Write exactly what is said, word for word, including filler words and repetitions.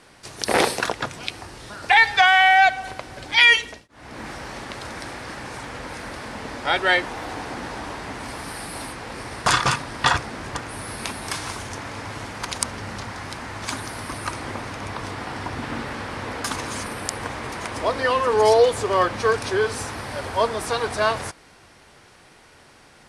Hard right. On the honor rolls of our churches and on the cenotaphs